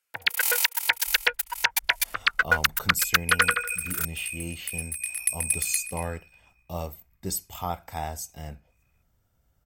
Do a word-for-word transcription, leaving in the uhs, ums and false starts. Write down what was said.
um, concerning the initiation, um, the start of this podcast and